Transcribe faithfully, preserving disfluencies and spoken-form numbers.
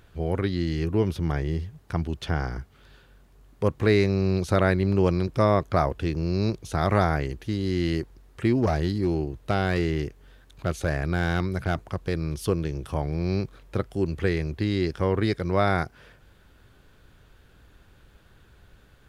โหรีร่วมสมัยกัมพูชาบทเพลงสาหร่ายนิ่มนวลนั้นก็กล่าวถึงสาหร่ายที่พลิ้วไหวอยู่ใต้กระแสน้ำนะครับก็เป็นส่วนหนึ่งของตระกูลเพลงที่เขาเรียกกันว่า